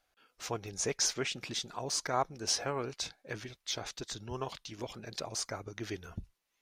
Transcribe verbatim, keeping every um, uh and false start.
Von den sechs wöchentlichen Ausgaben des Herald erwirtschaftete nur noch die Wochenendausgabe Gewinne.